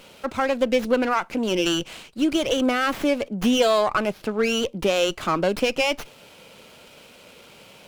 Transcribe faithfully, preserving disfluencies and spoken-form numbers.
are part of the Biz Women Rock community, you get a massive deal on a three-day combo ticket.